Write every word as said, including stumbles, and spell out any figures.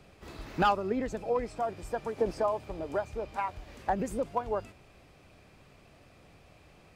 Now the leaders have already started to separate themselves from the rest of the pack, and this is the point where